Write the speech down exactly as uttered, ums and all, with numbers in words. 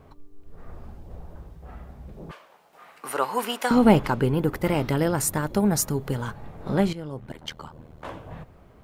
V rohu výtahové kabiny, do které Dalila s tátou nastoupila, leželo brčko.